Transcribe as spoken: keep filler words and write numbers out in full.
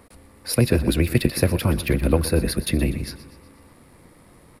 "Slater" was refitted several times during her long service with two navies.